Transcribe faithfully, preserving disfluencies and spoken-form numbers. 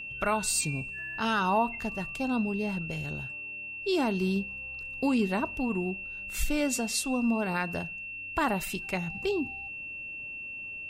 próximo à oca daquela mulher bela. E ali o Irapuru fez a sua morada para ficar bem